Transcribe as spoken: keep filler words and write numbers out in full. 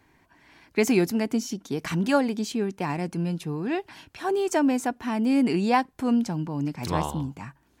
그래서 요즘 같은 시기에 감기 걸리기 쉬울 때 알아두면 좋을 편의점에서 파는 의약품 정보 오늘 가져왔습니다. 어.